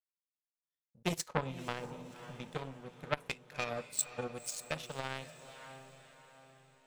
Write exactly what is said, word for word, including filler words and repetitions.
Bitcoin mining can be done with graphic cards or with specialized